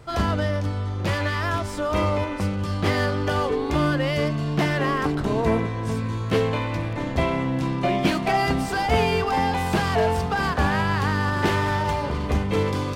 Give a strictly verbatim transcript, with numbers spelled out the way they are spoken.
Loving and our souls and no money and our coats. You can say we're satisfied.